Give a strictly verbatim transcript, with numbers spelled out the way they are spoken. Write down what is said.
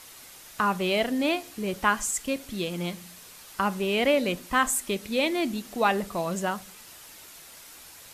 Averne le tasche piene. Avere le tasche piene di qualcosa.